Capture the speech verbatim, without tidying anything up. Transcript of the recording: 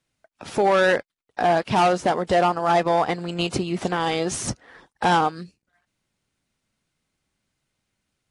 for uh, cows that were dead on arrival, and we need to euthanize um,